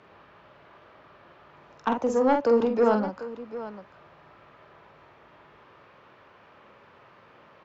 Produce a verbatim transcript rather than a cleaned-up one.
А ты золотой ребенок.